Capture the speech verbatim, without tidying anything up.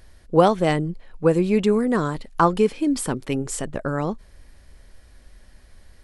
"Well then, whether you do or not, I'll give him something," said the Earl.